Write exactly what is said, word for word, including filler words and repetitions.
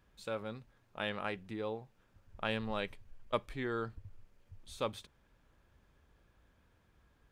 seven. I am ideal. I am like a pure substance.